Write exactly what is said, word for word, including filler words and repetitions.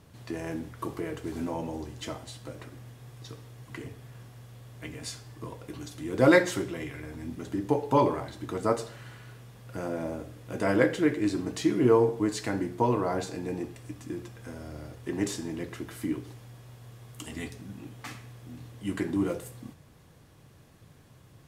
than compared with a normally charged battery. So, okay, I guess, well, it must be a dielectric layer, and it must be po polarized, because that's, uh, a dielectric is a material which can be polarized, and then it, it, it uh, emits an electric field. And it, you can do that